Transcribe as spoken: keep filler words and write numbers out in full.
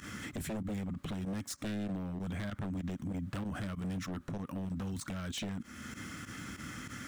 if he'll be able to play next game or what happened. We did we don't have an injury report on those guys yet.